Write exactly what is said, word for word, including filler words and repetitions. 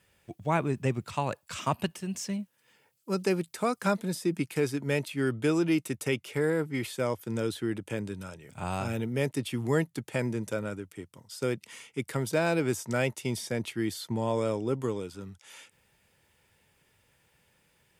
Why would they would call it competency? Well, they would call it competency because it meant your ability to take care of yourself and those who are dependent on you. Ah. And it meant that you weren't dependent on other people. So it, it comes out of its nineteenth century small L liberalism.